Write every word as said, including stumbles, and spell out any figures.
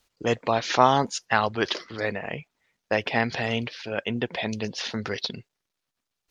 Led by Franz Albert Rene, they campaigned for independence from Britain.